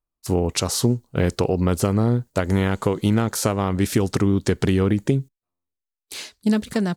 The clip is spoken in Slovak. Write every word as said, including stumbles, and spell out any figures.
svojho času, je to obmedzené, tak nejako inak sa vám vyfiltrujú tie priority? Mne napríklad